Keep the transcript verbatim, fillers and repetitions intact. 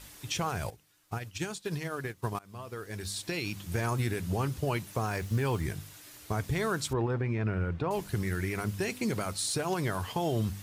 Child. I just inherited from my mother an estate valued at one point five million dollars. My parents were living in an adult community, and I'm thinking about selling our home